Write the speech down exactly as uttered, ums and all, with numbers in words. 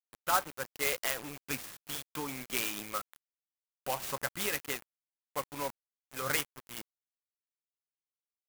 perché è un vestito in game. Posso capire che qualcuno lo reputi